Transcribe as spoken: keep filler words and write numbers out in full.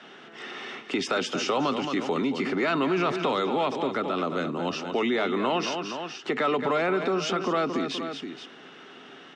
Και η στάση του σώματος και η φωνή και η χρειά, νομίζω αυτό, εγώ αυτό καταλαβαίνω ως πολύ αγνός και καλοπροαίρετος ακροατής.